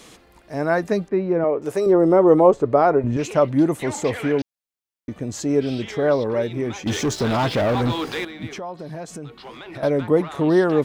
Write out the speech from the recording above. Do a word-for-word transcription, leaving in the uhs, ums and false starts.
And I think the, you know, the thing you remember most about it is just how beautiful Sophia looks. You can see it in the trailer right here. She's just a knockout. And Charlton Heston had a great career of